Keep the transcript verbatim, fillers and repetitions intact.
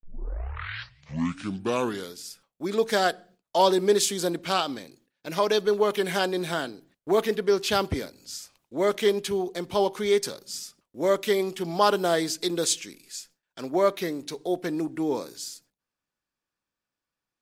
Breaking barriers. We look at all the ministries and departments and how they've been working hand in hand, working to build champions, working to empower creators, working to modernize industries, and working to open new doors.